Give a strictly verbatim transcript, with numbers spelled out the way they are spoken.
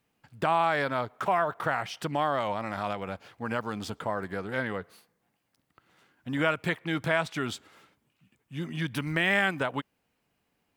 die in a car crash tomorrow. I don't know how that would happen. We're never in the car together. Anyway. And you got to pick new pastors. You, you demand that we